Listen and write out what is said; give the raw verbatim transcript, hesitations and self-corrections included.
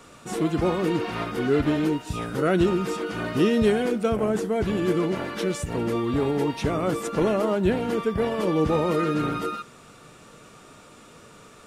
Судьбой любить, хранить и не давать в обиду шестую часть планеты голубой.